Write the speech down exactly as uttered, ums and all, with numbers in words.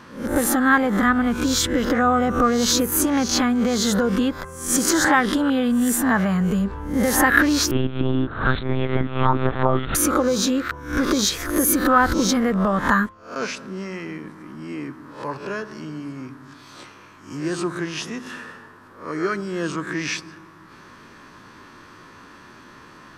Personale dramatik shpirtërore, por edhe shqetësimet që ai ndesh çdo ditë, siç është largimi i rinisë nga vendi. Ndërsa Krishti është një invención psikologjik për të gjithë këtë situatë ku gjendet bota. Është një një portret i i Jezu Krishtit, o jo një Jezu Krisht